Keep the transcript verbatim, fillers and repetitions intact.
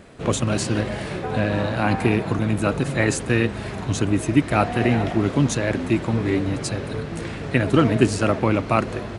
Possono essere eh, anche organizzate feste con servizi di catering oppure concerti, convegni eccetera. E naturalmente ci sarà poi la parte